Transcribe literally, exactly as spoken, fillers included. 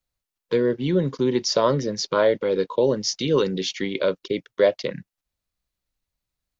The revue included songs inspired by the coal and steel industry of Cape Breton.